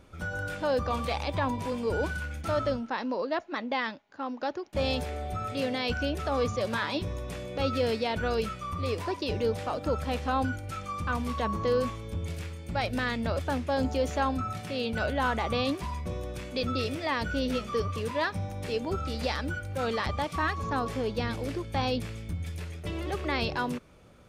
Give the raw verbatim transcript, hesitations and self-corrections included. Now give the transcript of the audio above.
Thời còn trẻ trong quân ngũ, tôi từng phải mổ gấp mảnh đạn, không có thuốc tê. Điều này khiến tôi sợ mãi. Bây giờ già rồi, liệu có chịu được phẫu thuật hay không? Ông trầm tư. Vậy mà nỗi phân vân chưa xong thì nỗi lo đã đến. Đỉnh điểm là khi hiện tượng tiểu rắt, tiểu bút chỉ giảm rồi lại tái phát sau thời gian uống thuốc tây. Lúc này ông